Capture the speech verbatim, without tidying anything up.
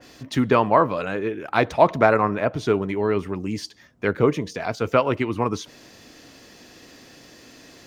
to Delmarva. And I, it, I talked about it on an episode when the Orioles released their coaching staff. So I felt like it was one of the